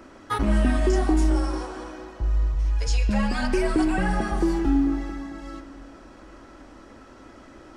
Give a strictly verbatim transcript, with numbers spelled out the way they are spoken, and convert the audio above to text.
But you better not kill the groove.